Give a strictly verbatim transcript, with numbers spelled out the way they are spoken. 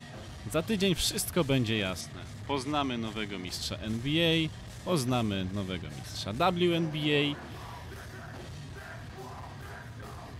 Za tydzień wszystko będzie jasne. Poznamy nowego mistrza N B A, poznamy nowego mistrza W N B A.